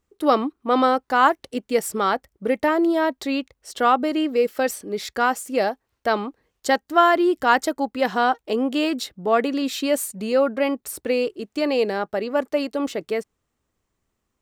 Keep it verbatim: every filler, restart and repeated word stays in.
त्वं मम काार्ट् इत्यस्मात् ब्रिटानिया ट्रीट् स्ट्राबेरी वेफर्स् निष्कास्य तं चत्वारि काचकूप्यः एङ्गेज् बाडिलिशियस् डीयोडरण्ट् स्प्रे इत्यनेन परिवर्तयितुं शक्यसे?